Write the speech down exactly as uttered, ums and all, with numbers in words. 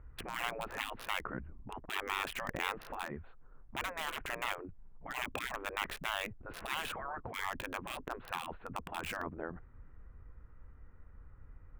This morning was held sacred, both by master and slaves. But in the afternoon, or in a part of the next day, the slaves were required to devote themselves to the pleasure of their